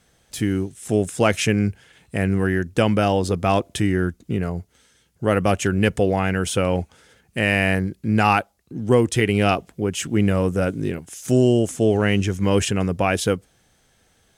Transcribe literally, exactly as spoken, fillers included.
to full flexion and where your dumbbell is about to your, you know, right about your nipple line or so, and not rotating up, which we know that, you know, full, full range of motion on the bicep